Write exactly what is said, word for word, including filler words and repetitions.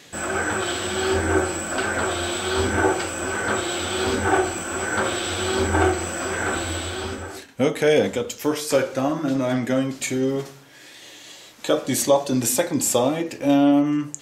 Okay, I got the first side done and I'm going to cut the slot in the second side. Um,